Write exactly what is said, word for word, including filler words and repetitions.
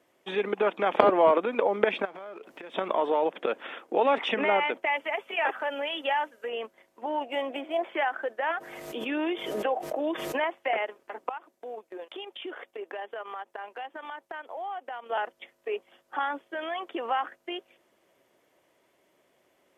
yüz iyirmi dörd nəfər vardı, indi on beş nəfər deyəsən azalıbdır. Onlar kimlərdir? Mən təzə siyahını yazdım. Bugün bizim siyahıda yüz doqquz nəfər var. Bax bugün. Kim çıxdı qazamatdan? Qazamatdan o adamlar çıxdı. Hansının ki vaxtı